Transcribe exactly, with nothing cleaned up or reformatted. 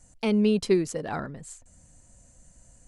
"And me too," said Aramis.